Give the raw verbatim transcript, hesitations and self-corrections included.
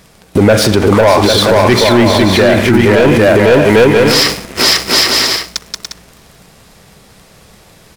The message of the cross, cross victory through death. Amen. Amen. Amen.